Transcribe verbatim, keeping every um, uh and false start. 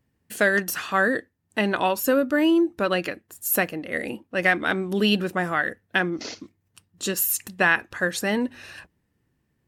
thirds heart and also a brain, but like it's secondary. Like I'm, I'm lead with my heart. I'm just that person.